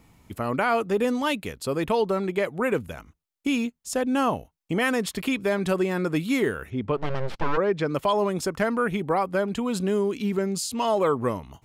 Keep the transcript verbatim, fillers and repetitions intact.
He found out they didn't like it, so they told him to get rid of them. He said no. He managed to keep them till the end of the year. He put them in storage, and the following September, he brought them to his new, even smaller room.